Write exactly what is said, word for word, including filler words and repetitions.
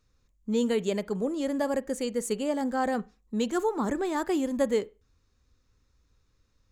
நீங்கள் எனக்கு முன் இருந்தவருக்கு செய்த சிகை அலங்காரம் மிகவும் அருமையாக இருந்தது.